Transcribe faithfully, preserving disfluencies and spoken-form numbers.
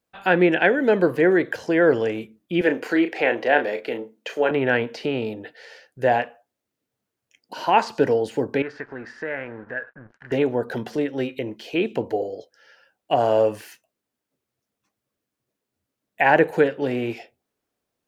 I mean, I remember very clearly, even pre-pandemic in twenty nineteen, that hospitals were basically saying that they were completely incapable of adequately